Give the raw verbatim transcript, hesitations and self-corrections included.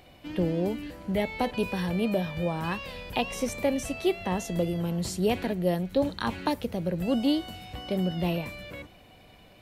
Itu dapat dipahami bahwa eksistensi kita sebagai manusia tergantung apa kita berbudi dan berdaya.